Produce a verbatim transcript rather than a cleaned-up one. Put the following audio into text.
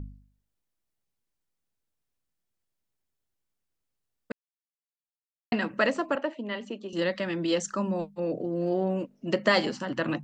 Bueno, para esa parte final sí quisiera que me envíes como un detalles alternativos